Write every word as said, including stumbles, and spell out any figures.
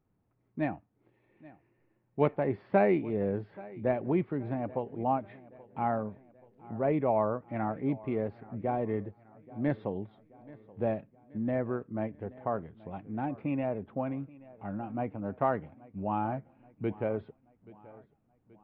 Now, what they say is that we, for example, launch our radar and our E P S-guided missiles that never make their targets. Like nineteen out of twenty are not making their target. Why? Because